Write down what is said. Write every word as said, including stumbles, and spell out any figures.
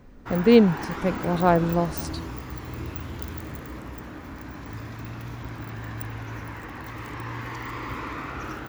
And then to think what I lost.